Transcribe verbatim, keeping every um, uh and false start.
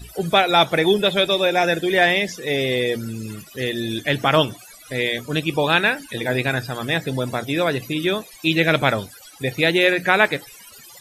un la pregunta sobre todo de la tertulia es eh, el, el parón. Eh, un equipo gana, el Cádiz gana en San Mamés, hace un buen partido, Vallecillo, y llega el parón. Decía ayer Cala que